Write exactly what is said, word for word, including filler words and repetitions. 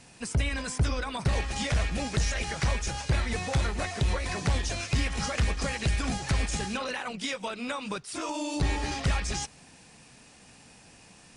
The stand understood, I'm a hoe, yeah, the mover, shaker, holcher, barrier, border, record breaker, won't you? Give credit where credit is due, don't you? Know that I don't give a number two. Y'all just